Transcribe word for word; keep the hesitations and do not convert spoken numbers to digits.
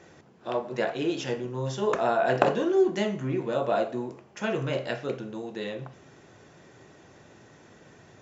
uh their age I don't know so uh I I don't know them really well but I do try to make an effort to know them